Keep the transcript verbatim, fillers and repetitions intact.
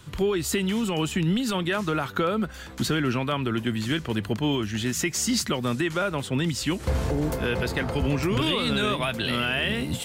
Pro et CNews ont reçu une mise en garde de l'Arcom. Vous savez, le gendarme de l'audiovisuel pour des propos jugés sexistes lors d'un débat dans son émission. Euh, Pascal Pro, bonjour. Bruno Rabelais. Ouais.